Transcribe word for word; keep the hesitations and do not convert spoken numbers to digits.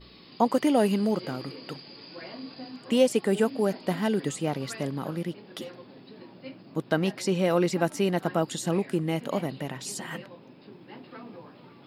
Onko tiloihin murtauduttu? Tiesikö joku, että hälytysjärjestelmä oli rikki? Mutta miksi he olisivat siinä tapauksessa lukinneet oven perässään?